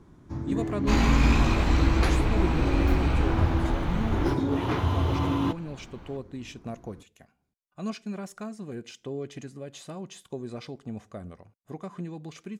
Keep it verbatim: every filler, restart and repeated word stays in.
И мы продолжим. Аношкин понял, что тот ищет наркотики. Аношкин рассказывает, что через два часа участковый зашел к нему в камеру. В руках у него был шприц